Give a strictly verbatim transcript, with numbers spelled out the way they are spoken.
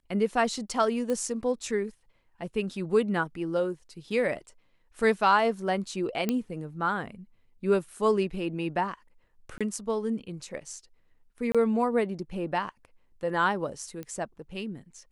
And if I should tell you the simple truth, I think you would not be loath to hear it. For if I have lent you anything of mine, you have fully paid me back, principal and interest. For you are more ready to pay back than I was to accept the payment.